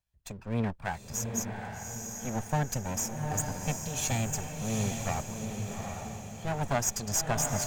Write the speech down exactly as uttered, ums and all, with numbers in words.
to greener practices. He referred to this as the Fifty Shades of Green problem. Here with us to discuss this